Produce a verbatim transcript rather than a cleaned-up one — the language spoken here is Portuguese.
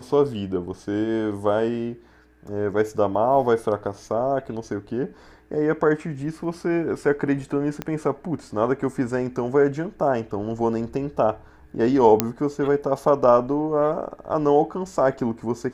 sua vida. Você vai, é, vai se dar mal, vai fracassar, que não sei o quê. E aí, a partir disso, você, você acreditando nisso, você pensa, putz, nada que eu fizer então vai adiantar, então não vou nem tentar. E aí, óbvio que você vai estar fadado a, a não alcançar aquilo que você